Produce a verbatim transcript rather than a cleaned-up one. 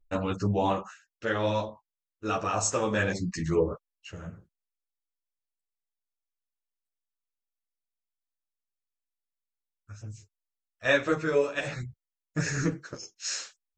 è molto buono, però la pasta va bene tutti i giorni. Cioè, è proprio... È...